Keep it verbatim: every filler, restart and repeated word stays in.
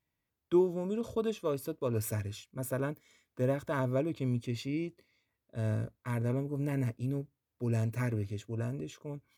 دومی رو خودش وایساد بالا سرش. مثلا درخت اولو که میکشید، اردلان میگفت نه نه اینو بلندتر بکش، بلندش کن.